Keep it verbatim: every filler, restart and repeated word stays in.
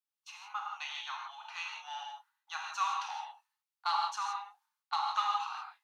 請問你有冇聽過印洲銅、亞洲、亞燈牌？